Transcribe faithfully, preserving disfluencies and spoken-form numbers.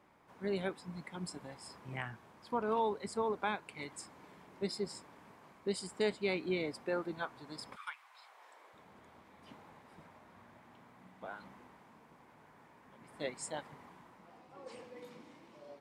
Really hope something comes of this. Yeah. It's what it all it's all about, kids. This is this is thirty-eight years building up to this point. Wow. Maybe thirty-seven.